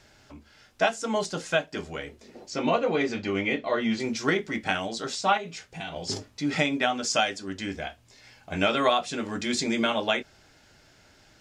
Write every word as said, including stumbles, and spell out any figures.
That's the most effective way. Some other ways of doing it are using drapery panels or side panels to hang down the sides that would do that. Another option of reducing the amount of light